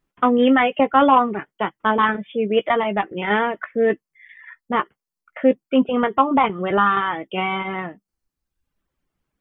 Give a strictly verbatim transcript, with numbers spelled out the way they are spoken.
เอางี้ไหมแกก็ลองแบบจัดตารางชีวิตอะไรแบบเนี้ยคือแบบคือจริงๆมันต้องแบ่งเวลาแก